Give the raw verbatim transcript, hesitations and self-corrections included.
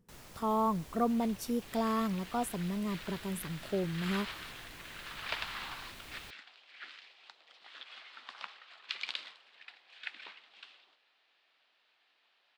ทองกรมบัญชีกลางแล้วก็สำนักงานประกันสังคมนะคะ